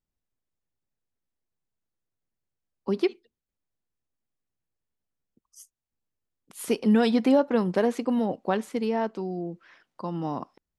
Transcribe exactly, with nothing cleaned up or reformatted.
Oye, s- sí, no, yo te iba a preguntar así como, ¿cuál sería tu, como